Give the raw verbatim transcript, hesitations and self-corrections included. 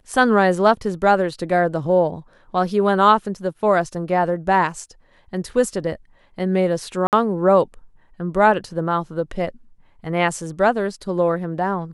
Sunrise left his brothers to guard the hole, while he went off into the forest and gathered bast, and twisted it, and made a strong rope, and brought it to the mouth of the pit, and asked his brothers to lower him down.